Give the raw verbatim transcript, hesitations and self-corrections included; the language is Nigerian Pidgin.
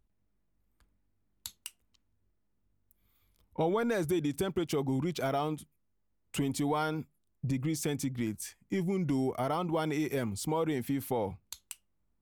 On Wednesday, the temperature will reach around twenty-one degrees centigrade, even though around one a m small rain fit fall.